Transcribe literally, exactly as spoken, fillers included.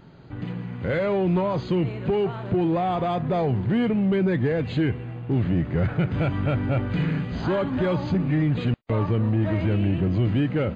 É o nosso popular Adalvir Meneghetti, o Vica. Só que é o seguinte, meus amigos e amigas, o Vica